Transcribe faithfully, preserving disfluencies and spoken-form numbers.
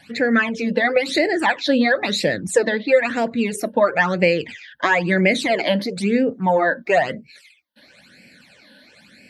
to remind you, their mission is actually your mission. So they're here to help you support and elevate uh, your mission and to do more good.